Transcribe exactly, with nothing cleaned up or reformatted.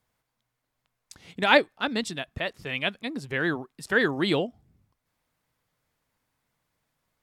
You know, I, I mentioned that pet thing. I think it's very it's very real.